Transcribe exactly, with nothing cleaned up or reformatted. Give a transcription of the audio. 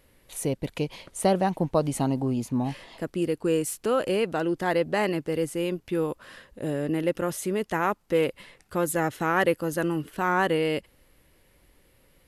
perché serve anche un po' di sano egoismo. Capire questo e valutare bene, per esempio, eh, nelle prossime tappe cosa fare, cosa non fare.